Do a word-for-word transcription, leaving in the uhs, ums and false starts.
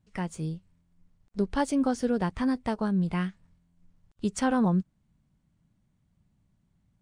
까지 높아진 것으로 나타났다고 합니다. 이처럼 엄